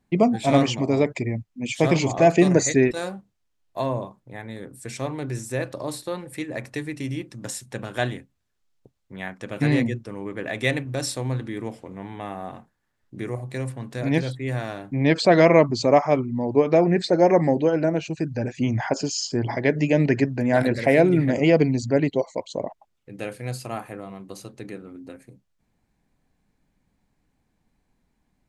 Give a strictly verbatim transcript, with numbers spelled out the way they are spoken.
تقريبا في انا مش شرم اه. متذكر يعني، مش فاكر شرم شفتها فين اكتر بس. حتة. اه يعني في شرم بالذات اصلا في الاكتيفيتي دي بس بتبقى غالية. يعني بتبقى غالية امم جدا، وبيبقى الأجانب بس هم اللي بيروحوا، إن هم بيروحوا كده في منطقة كده نفس فيها. نفسي اجرب بصراحه الموضوع ده، ونفسي اجرب موضوع اللي انا اشوف الدلافين. حاسس الحاجات دي جامده جدا لا يعني، الحياه الدلافين دي حلوة. المائيه بالنسبه لي تحفه بصراحه. الدلافين الصراحة حلوة، أنا اتبسطت جدا بالدلافين.